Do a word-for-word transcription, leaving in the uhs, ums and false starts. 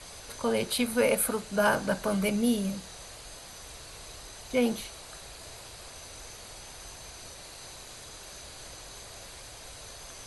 coletivo é fruto da, da pandemia? Gente,